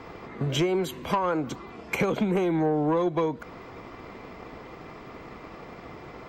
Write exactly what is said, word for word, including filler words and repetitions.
James Pond, codename Robo